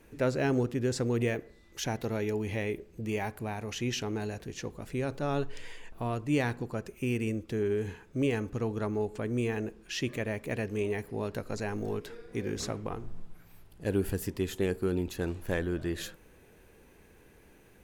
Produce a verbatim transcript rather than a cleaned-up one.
De az elmúlt időszakban ugye Sátoraljaújhely diákváros is, amellett, hogy sok a fiatal. A diákokat érintő milyen programok, vagy milyen sikerek, eredmények voltak az elmúlt időszakban? Erőfeszítés nélkül nincsen fejlődés.